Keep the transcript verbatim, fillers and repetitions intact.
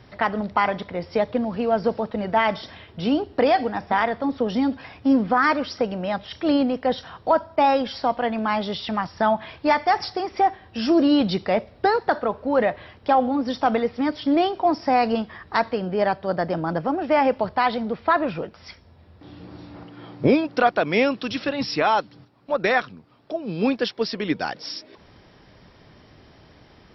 O mercado não para de crescer. Aqui no Rio, as oportunidades de emprego nessa área estão surgindo em vários segmentos, clínicas, hotéis só para animais de estimação e até assistência jurídica. É tanta procura que alguns estabelecimentos nem conseguem atender a toda a demanda. Vamos ver a reportagem do Fábio Júdice. Um tratamento diferenciado, moderno, com muitas possibilidades.